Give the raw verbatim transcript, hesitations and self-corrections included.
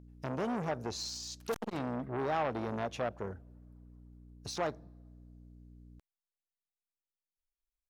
And then you have this stunning reality in that chapter. It's like